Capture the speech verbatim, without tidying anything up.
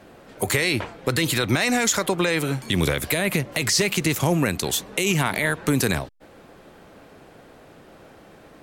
Oké, okay, wat denk je dat mijn huis gaat opleveren? Je moet even kijken. Executive Home Rentals, E H R punt N L.